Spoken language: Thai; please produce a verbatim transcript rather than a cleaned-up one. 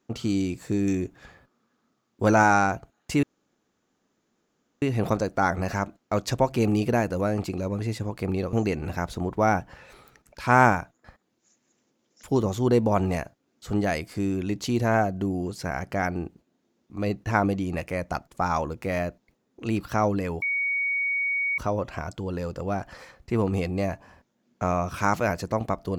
บางทีคือเวลาที่เห็นความแตกต่างนะครับเอาเฉพาะเกมนี้ก็ได้แต่ว่าจริงๆแล้วมันไม่ใช่เฉพาะเกมนี้หรอกต้องเด่นนะครับสมมุติว่าถ้าผู้ต่อสู้ได้บอลเนี่ยส่วนใหญ่คือลิชชี่ถ้าดูสถานการณ์ไม่ท่าไม่ดีเนี่ยแกตัดฟาวล์หรือแกรีบเข้าเร็วเข้าหาตัวเร็วแต่ว่าที่ผมเห็นเนี่ยเอ่อคราฟอาจจะต้องปรับตัว